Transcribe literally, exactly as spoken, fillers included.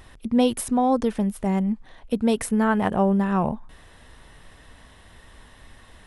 It made small difference then. It makes none at all now.